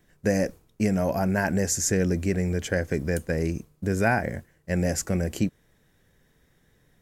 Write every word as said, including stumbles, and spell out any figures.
that, you know, are not necessarily getting the traffic that they desire. And that's going to keep